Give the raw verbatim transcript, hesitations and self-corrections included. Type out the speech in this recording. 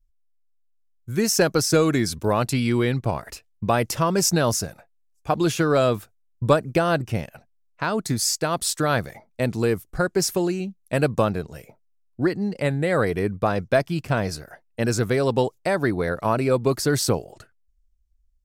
This episode is brought to you in part by Thomas Nelson, publisher of But God Can: How to Stop Striving and Live Purposefully and Abundantly. Written and narrated by Becky Kaiser and is available everywhere audiobooks are sold.